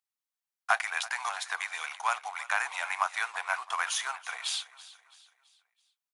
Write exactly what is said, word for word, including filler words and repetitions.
Aquí les tengo este vídeo, el cual publicaré mi animación de Naruto versión tres.